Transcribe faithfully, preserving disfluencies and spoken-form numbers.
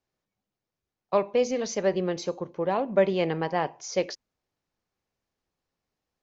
El pes i la seva dimensió corporal varien amb edat, sexe.